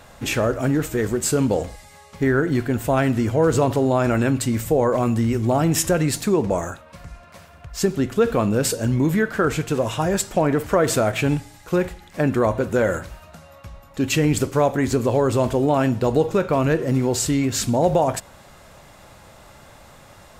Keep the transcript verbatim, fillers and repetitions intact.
chart on your favorite symbol. Here you can find the horizontal line on M T four on the Line Studies toolbar. Simply click on this and move your cursor to the highest point of price action, click and drop it there. To change the properties of the horizontal line, double click on it and you will see small box